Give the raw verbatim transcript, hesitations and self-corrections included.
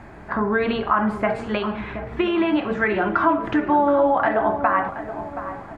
a really unsettling feeling. It was really uncomfortable, a lot of bad